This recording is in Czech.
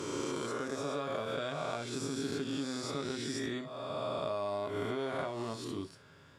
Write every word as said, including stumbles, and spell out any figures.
tak jsem vzal kafe a ještě jsem si předtím, než jsme došli s tím, vyjel kávu na stůl.